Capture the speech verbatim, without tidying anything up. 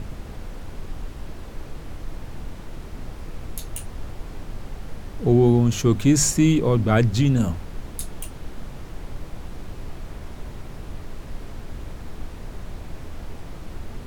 Òròǹṣòkí sí ọgbà jìnnà.